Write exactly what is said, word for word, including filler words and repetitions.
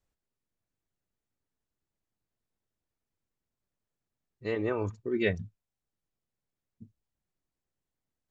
É mesmo? Por quê?